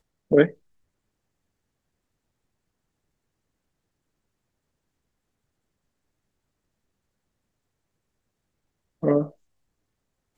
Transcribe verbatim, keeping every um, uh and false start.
Ouais. Voilà.